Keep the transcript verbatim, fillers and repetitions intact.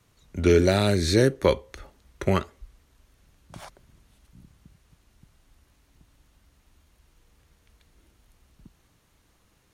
De la J-pop. Point.